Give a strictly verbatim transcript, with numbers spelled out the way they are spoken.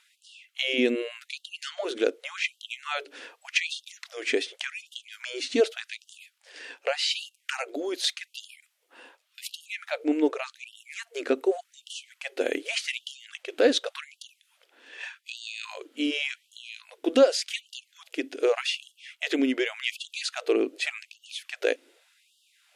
и какие, на мой взгляд, не очень понимают участники, участники рынка, министерства и такие. Россия торгует с Китаем. В то время, как мы много раз говорили, нет никакого общего Китая. Есть регионы Китая, с которыми торгуют. И, и, и куда, с кем торгует Россия? Если мы не берем нефтегаз, который сильно находится в Китае.